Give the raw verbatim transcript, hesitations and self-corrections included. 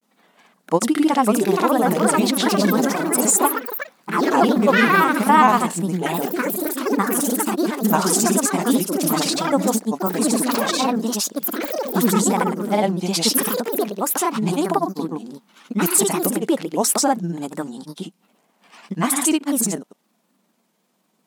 Nasypać